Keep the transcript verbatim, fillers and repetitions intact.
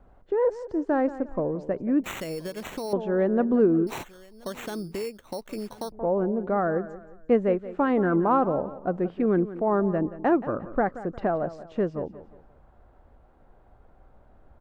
Just as I suppose that you'd say that a soldier in the Blues, or some big hulking corporal in the Guards, is a finer model of the human form than ever Praxiteles chiseled.